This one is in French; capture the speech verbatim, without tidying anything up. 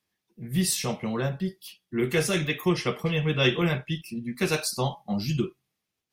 Vice-champion olympique, le Kazakh décroche la première médaille olympique du Kazakhstan en judo.